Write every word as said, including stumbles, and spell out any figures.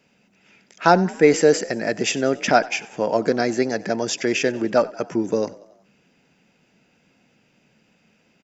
Han faces an additional charge for organising a demonstration without approval.